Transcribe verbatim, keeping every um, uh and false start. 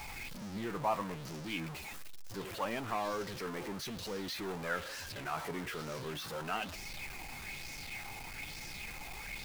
near the bottom of the league. They're playing hard. They're making some plays here and there. They're not getting turnovers. They're not